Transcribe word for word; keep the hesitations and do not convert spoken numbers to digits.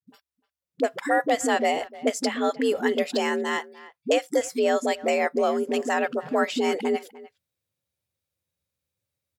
the purpose of it is to help you understand that if this feels like they are blowing things out of proportion, and if